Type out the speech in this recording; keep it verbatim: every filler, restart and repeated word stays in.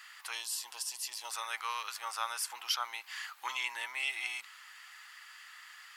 To jest z inwestycji związanego, związane z funduszami unijnymi i